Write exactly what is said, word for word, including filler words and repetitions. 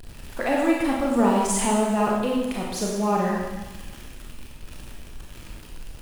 For every cup of rice, have about eight cups of water.